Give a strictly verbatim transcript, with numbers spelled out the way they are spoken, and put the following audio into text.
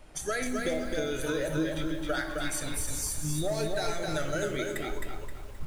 Trained doctors were able to practice in small town America.